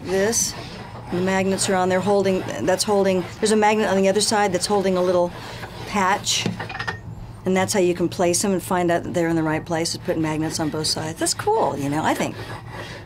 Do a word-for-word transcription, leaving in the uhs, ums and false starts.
this. The magnets are on there holding, that's holding, there's a magnet on the other side that's holding a little patch. And that's how you can place them and find out that they're in the right place, is putting magnets on both sides. That's cool, you know, I think.